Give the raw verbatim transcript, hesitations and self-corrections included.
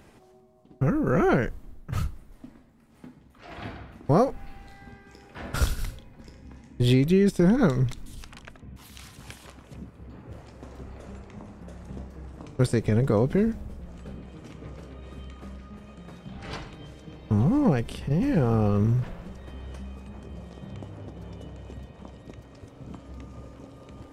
All right. Well, G G's to him. Was they gonna go up here? Oh, I can.